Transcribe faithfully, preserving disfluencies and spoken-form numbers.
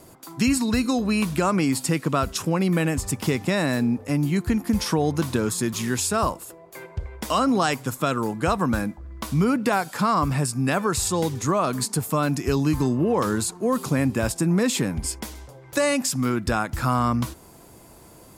These legal weed gummies take about twenty minutes to kick in, and you can control the dosage yourself. Unlike the federal government, Mood dot com has never sold drugs to fund illegal wars or clandestine missions. Thanks, Mood dot com.